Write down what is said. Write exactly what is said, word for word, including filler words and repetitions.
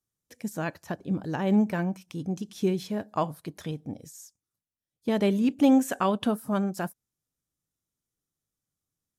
gesagt hat, im Alleingang gegen die Kirche aufgetreten ist. Ja, der Lieblingsautor von Safran